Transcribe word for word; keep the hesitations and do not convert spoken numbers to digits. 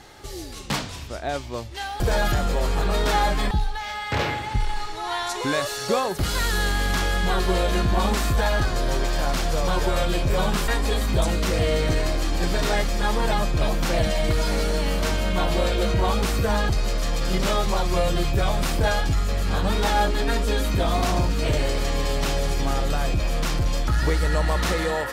Forever. Let's go. My world it won't stop. My world it don't, I just don't care. Living life now without no fear. My world it won't stop. You know my world it don't stop. I'm alive and I just don't care. It's my life, waiting on my payoff.